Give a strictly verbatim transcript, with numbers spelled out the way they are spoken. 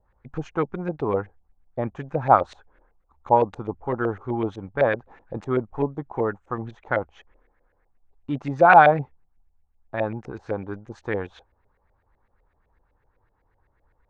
He pushed open the door, entered the house, called to the porter who was in bed, and who had pulled the cord from his couch. "It is I," and ascended the stairs.